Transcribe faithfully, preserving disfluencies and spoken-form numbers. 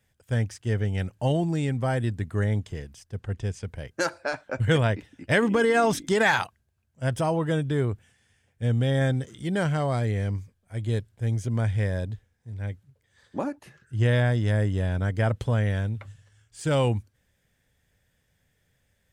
Thanksgiving and only invited the grandkids to participate. We're like, everybody else, get out. That's all we're going to do. And, man, you know how I am. I get things in my head. and I What? Yeah, yeah, yeah. And I got a plan. So